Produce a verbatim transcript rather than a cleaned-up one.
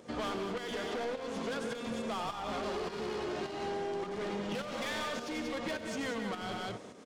Fun wear your clothes, dressed in style. But when your gal, she forgets you, my